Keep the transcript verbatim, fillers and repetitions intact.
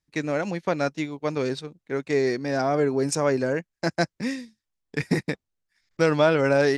que no era muy fanático cuando eso. Creo que me daba vergüenza bailar. Normal, ¿verdad?